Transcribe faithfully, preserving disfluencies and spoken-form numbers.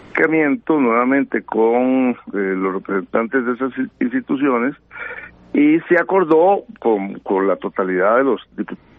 nuevamente con eh, los representantes de esas instituciones y se acordó con, con la totalidad de los diputados